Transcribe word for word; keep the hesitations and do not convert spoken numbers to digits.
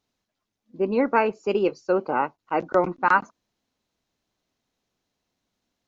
The nearby city of Sota had grown fast.